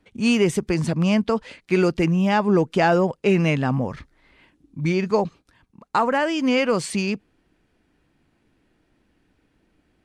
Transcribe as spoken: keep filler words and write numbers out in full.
y de ese pensamiento que lo tenía bloqueado en el amor. Virgo, habrá dinero, sí,